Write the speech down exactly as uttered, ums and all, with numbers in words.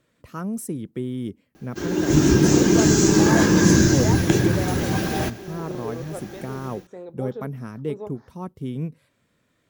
ทั้งสี่ปีนับตั้งแต่ปีสองพันห้าร้อยห้าสิบเก้าโดยปัญหาเด็กถูกทอดทิ้ง